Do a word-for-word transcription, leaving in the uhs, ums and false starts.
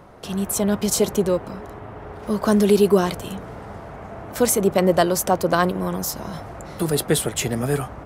che iniziano a piacerti dopo, o quando li riguardi. Forse dipende dallo stato d'animo, non so. Tu vai spesso al cinema, vero?